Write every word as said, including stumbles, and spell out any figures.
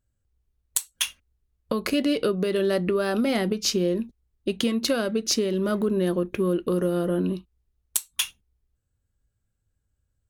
Okidi obedo ladwar me abicel i kin co abicel ma guneko twol ororo-ni.